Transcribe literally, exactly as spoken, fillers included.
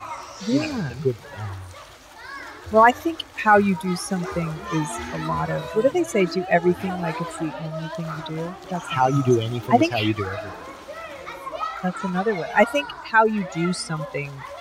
Yeah. Good. Well, I think how you do something is a lot of, what do they say, do everything like it's the only thing you do? That's how you do anything I is think, how you do everything. That's another way. I think how you do something